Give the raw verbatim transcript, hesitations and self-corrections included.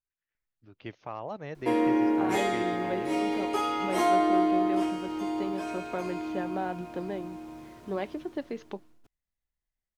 Do que fala, né? Desde que existam Ai, respeito e mas direitos. então, mas você entendeu que você tem a sua forma de ser amado também? Não é que você fez pouco